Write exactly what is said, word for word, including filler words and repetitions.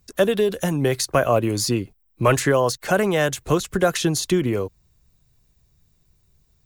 Edited and mixed by Audio Z, Montreal's cutting-edge post-production studio.